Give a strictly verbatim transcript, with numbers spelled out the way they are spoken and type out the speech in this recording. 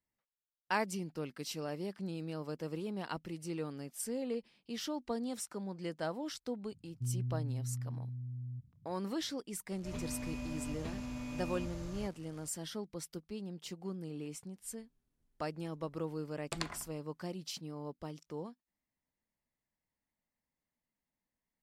Один только человек не имел в это время определенной цели и шел по Невскому для того, чтобы идти по Невскому. Он вышел из кондитерской Излера, довольно медленно сошел по ступеням чугунной лестницы, поднял бобровый воротник своего коричневого пальто